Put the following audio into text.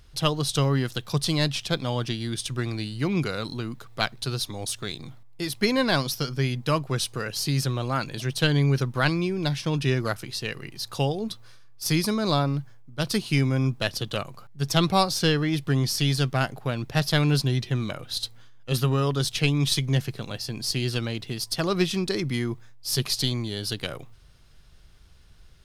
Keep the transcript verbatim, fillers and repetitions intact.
tell the story of the cutting-edge technology used to bring the younger Luke back to the small screen. It's been announced that the dog whisperer Cesar Millan is returning with a brand new National Geographic series called Cesar Millan, Better Human, Better Dog. The ten-part series brings Cesar back when pet owners need him most, as the world has changed significantly since Cesar made his television debut sixteen years ago.